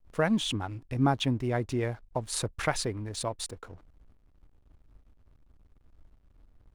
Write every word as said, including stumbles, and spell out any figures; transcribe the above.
Frenchman imagined the idea of suppressing this obstacle.